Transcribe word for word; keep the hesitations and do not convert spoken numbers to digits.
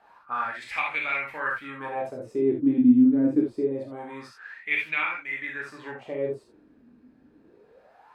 Uh, just talk about it for a few minutes and see if maybe you guys have seen these movies. If not, maybe this is your chance